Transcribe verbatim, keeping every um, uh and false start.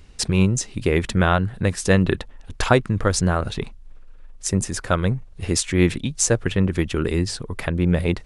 This means he gave to man an extended, a Titan personality. Since his coming, the history of each separate individual is, or can be made,